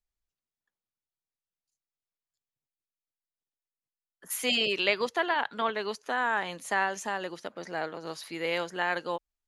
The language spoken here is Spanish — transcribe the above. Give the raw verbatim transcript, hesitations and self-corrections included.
Sí, le gusta la no, le gusta en salsa, le gusta, pues, la los los fideos largos.